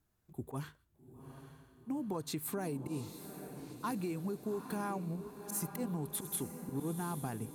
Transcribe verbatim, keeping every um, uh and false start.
Kwukwa n'ụbọchị Fraịde a ga-enwekwa oke anwụ site n'ụtụtụ ruo n'abalị.